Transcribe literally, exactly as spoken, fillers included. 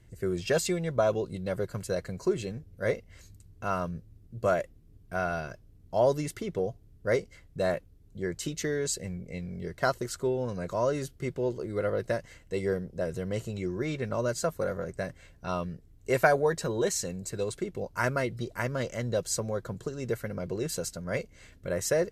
If it was just you and your Bible, you'd never come to that conclusion, right? Um, but uh, all these people, right, that your teachers in, in your Catholic school and like all these people, whatever like that, that you're that they're making you read and all that stuff, whatever like that. Um, if I were to listen to those people, I might be I might end up somewhere completely different in my belief system, right? But I said